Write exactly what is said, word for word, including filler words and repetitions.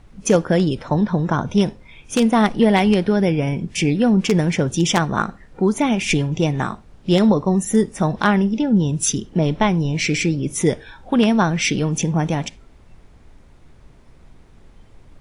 就可以统统搞定。现在越来越多的人只用智能手机上网，不再使用电脑。连我公司从二零一六年起，每半年实施一次互联网使用情况调查。